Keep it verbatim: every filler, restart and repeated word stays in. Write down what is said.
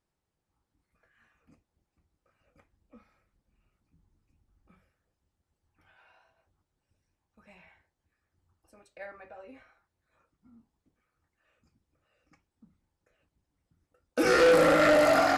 Okay, so much air in my belly.